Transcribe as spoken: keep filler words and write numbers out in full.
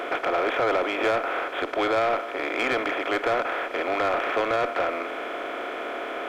a la dehesa de la villa se pueda eh, ir en bicicleta en una zona tan